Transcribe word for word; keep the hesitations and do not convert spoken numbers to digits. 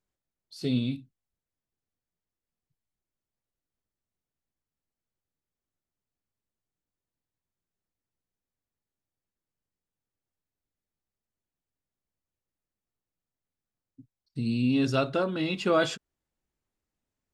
Sim. Sim, exatamente. Eu acho